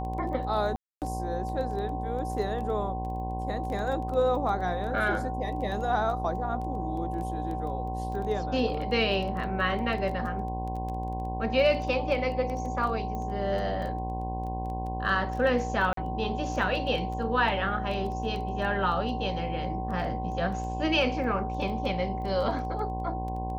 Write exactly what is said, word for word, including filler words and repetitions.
啊，确实确实，比如写那种甜甜的歌的话，感觉确实甜甜的还好像还不如就是这种失恋的。对对，还蛮那个的哈。我觉得甜甜的歌就是稍微就是啊，除了小年纪小一点之外，然后还有一些比较老一点的人，还比较思念这种甜甜的歌。